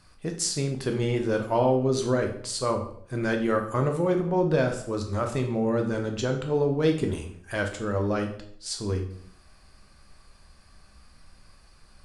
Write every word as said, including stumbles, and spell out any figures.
It seemed to me that all was right so, and that your unavoidable death was nothing more than a gentle awakening after a light sleep.